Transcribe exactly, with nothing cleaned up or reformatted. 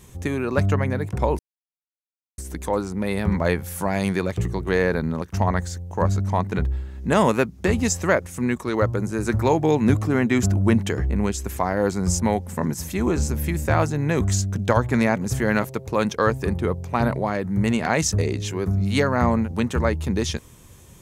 to an electromagnetic pulse that causes mayhem by frying the electrical grid and electronics across a continent. No, the biggest threat from nuclear weapons is a global nuclear-induced winter in which the fires and smoke from as few as a few thousand nukes could darken the atmosphere enough to plunge Earth into a planet-wide mini ice age with year-round winter-like conditions.